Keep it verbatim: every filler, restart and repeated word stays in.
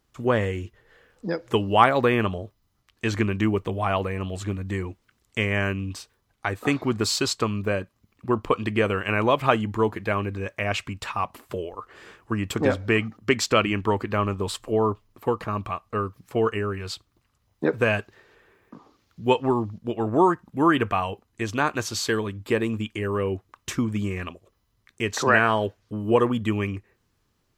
way, yep. the wild animal is going to do what the wild animal is going to do. And I think with the system that we're putting together, and I love how you broke it down into the Ashby top four, where you took yep. this big, big study and broke it down into those four, four compound or four areas. Yep. That what we're what we're wor- worried about is not necessarily getting the arrow to the animal. It's Correct. Now, what are we doing